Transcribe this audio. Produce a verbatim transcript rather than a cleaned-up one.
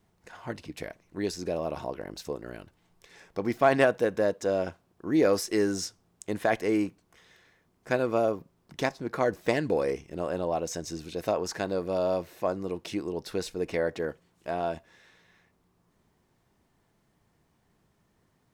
Hard to keep track. Rios has got a lot of holograms floating around. But we find out that, that uh, Rios is, in fact, a kind of a Captain Picard fanboy in a, in a lot of senses, which I thought was kind of a fun little, cute little twist for the character. Uh,